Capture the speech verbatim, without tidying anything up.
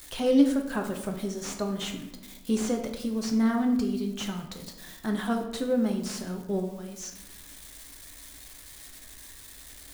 Caliph recovered from his astonishment. He said that he was now indeed enchanted, and hoped to remain so always.